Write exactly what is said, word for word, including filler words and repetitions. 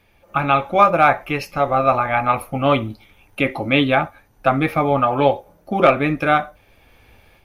En el quadre aquesta va delegant el fonoll, que, com ella, també fa bona olor, cura el ventre